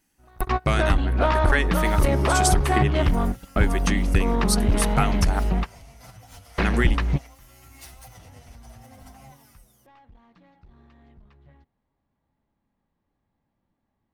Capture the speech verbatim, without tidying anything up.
burnout. Like the creative thing, I think, was just a really overdue thing. It was, it was bound to happen. And I'm really...